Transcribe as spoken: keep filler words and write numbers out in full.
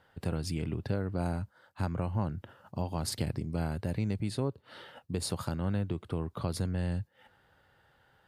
اعتراضی لوتر و همراهان آغاز کردیم و در این اپیزود به سخنان دکتر کاظم